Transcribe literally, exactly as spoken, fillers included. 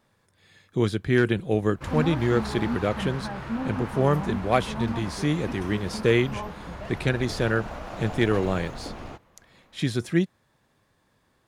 who has appeared in over twenty New York City productions and performed in Washington, D C at the Arena Stage, the Kennedy Center, and Theater Alliance. She's a three